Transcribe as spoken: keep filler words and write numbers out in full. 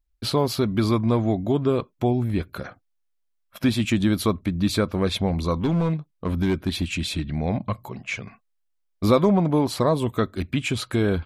писался без одного года полвека. В тысяча девятьсот пятьдесят восьмом задуман, в две тысячи седьмом окончен. Задуман был сразу как эпическое